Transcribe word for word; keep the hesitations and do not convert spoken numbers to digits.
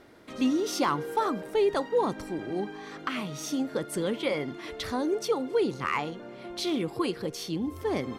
理想放飞的沃土，爱心和责任成就未来，智慧和勤奋